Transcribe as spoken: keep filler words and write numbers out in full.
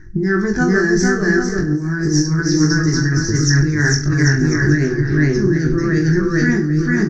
Nevertheless, the wise words were not clear to liberate her friend.